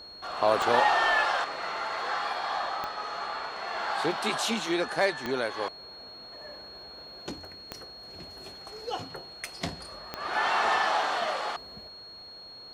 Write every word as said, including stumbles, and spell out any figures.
好球！是第七局的开局来说。